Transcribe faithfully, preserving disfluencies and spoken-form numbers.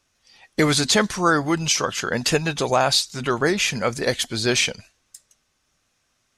It was a temporary wooden structure intended to last the duration of the exposition.